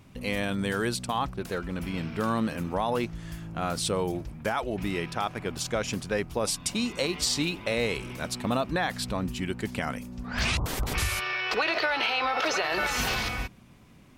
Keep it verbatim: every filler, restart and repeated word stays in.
And there is talk that they're going to be in Durham and Raleigh. Uh, so that will be a topic of discussion today, plus T H C A. That's coming up next on Judica County. Whitaker and Hamer presents